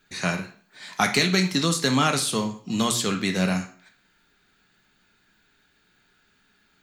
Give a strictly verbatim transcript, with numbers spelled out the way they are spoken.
Aquel veintidós de marzo no se olvidará.